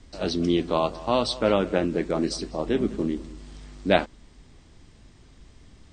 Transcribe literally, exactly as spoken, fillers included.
از میقات هاست برای بندگان استفاده بکنید.